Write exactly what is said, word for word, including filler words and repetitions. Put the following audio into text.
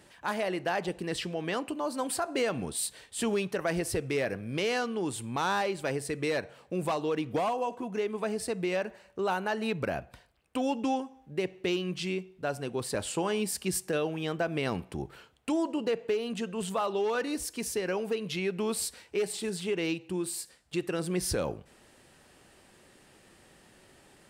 A realidade é que neste momento nós não sabemos se o Inter vai receber menos, mais, vai receber um valor igual ao que o Grêmio vai receber lá na Libra. Tudo depende das negociações que estão em andamento. Tudo depende dos valores que serão vendidos estes direitos de transmissão.